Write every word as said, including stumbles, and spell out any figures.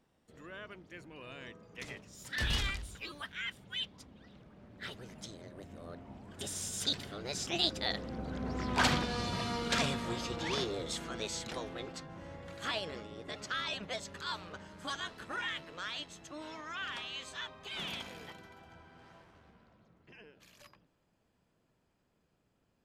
Drab and dismal, I dig it. Silence, you half-wit! I will deal with your deceitfulness later. I have waited years for this moment. Finally, the time has come for the Cragmites to rise again!